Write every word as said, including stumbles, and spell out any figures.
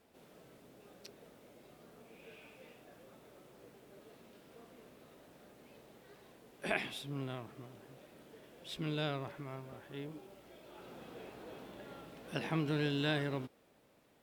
بسم الله الرحمن الرحيم بسم الله الرحمن الرحيم الحمد لله رب